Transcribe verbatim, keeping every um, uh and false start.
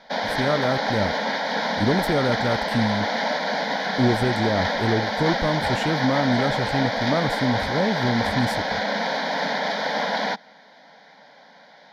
מופיעה לאט לאט. היא לא מופיעה לאט לאט כי הוא עובד לאט, אלא הוא כל פעם חושב מה המילה שהכי מתאימה לשים אחרי והוא מכניס אותה.